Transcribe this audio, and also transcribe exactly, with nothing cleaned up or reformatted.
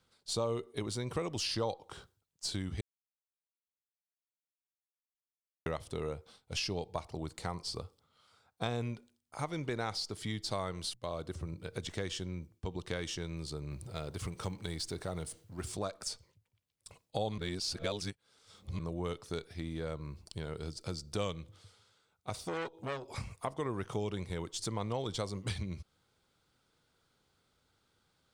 So it was an incredible shock to hear after a, a short battle with cancer. And having been asked a few times by different education publications and uh, different companies to kind of reflect on these and the work that he um, you know has, has done, I thought, well, I've got a recording here which to my knowledge hasn't been